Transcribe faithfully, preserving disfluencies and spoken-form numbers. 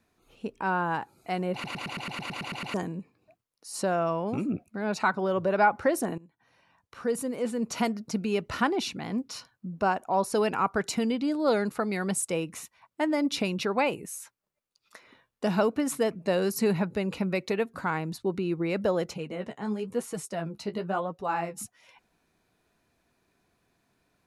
He, uh, and it prison. So mm. we're going to talk a little bit about prison. Prison is intended to be a punishment, but also an opportunity to learn from your mistakes and then change your ways. The hope is that those who have been convicted of crimes will be rehabilitated and leave the system to develop lives